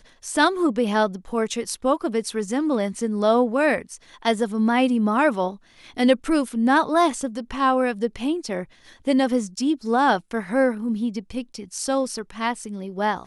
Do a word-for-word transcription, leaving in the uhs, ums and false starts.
Some who beheld the portrait spoke of its resemblance in low words, as of a mighty marvel, and a proof not less of the power of the painter than of his deep love for her whom he depicted so surpassingly well.